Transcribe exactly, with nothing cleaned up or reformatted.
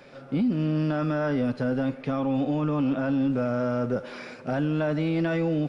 إنما يتذكر أولو الألباب الذين يوفون